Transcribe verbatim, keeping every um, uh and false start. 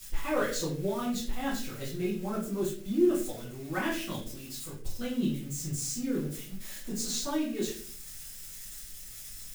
Paris, a wise pastor, has made one of the most beautiful and rational pleas for plain and sincere living that society has